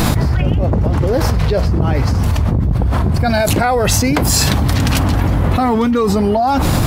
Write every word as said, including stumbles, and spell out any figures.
Well, this is just nice. It's gonna have power seats, power windows and lock,